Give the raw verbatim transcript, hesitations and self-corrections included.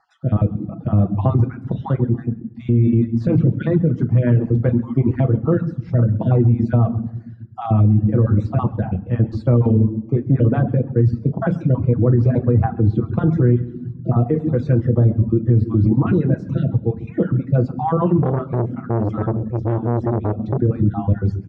uh, uh, bonds have been falling, and the central bank of Japan has been moving heavy earth to try to buy these up um, in order to stop that. And so, you know, that then raises the question, okay, what exactly happens to a country uh, if their central bank is losing money? And that's topical here because our own borrowing Federal Reserve is now losing about two billion dollars